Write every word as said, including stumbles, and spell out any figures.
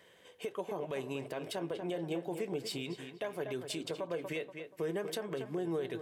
Hiện có khoảng bảy nghìn tám trăm bệnh nhân nhiễm covid mười chín đang phải điều trị trong các bệnh viện, với năm trăm bảy mươi người được